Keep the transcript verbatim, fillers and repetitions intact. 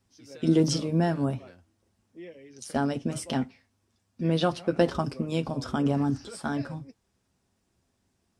Il le dit lui-même, ouais. C'est un mec mesquin. Mais genre, tu peux pas être rancunier contre un gamin de cinq ans.